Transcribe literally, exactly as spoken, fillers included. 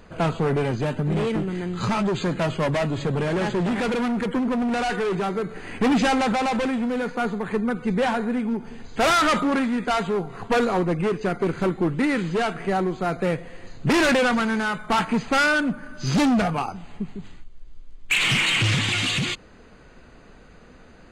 تاسو ډېر زیات مینه خادو سے تاسو آباد سے بریاله سے جی قدرمن کتون کو من لرا کے اجازت انشاءاللہ تعالی بلی جمله تاسو په خدمت کی بے حاضری کو تراغه پوری جی تاسو خپل او د غیر چا پر خلکو ډېر زیات خیال وساته ډېر ډېر مننه پاکستان زندہ باد